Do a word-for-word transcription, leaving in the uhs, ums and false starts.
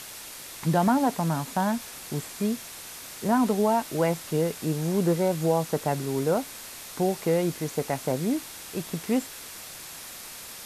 Demande à ton enfant aussi l'endroit où est-ce qu'il voudrait voir ce tableau-là pour qu'il puisse être à sa vue et qu'il puisse